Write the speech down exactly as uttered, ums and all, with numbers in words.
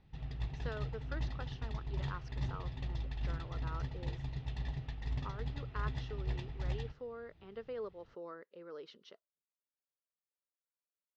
So, the first question I want you to ask yourself and journal about is, are you actually ready for and available for a relationship?